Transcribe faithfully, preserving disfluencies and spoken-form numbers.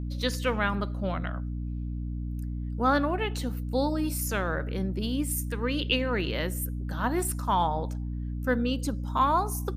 just around the corner. Well, in order to fully serve in these three areas, God has called for me to pause the